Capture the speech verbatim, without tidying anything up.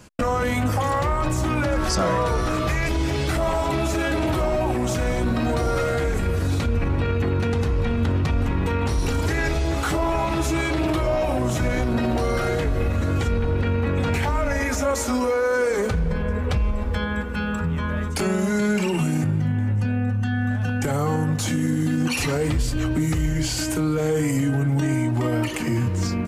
Sorry. Away through the wind, down to the place we used to lay when we were kids.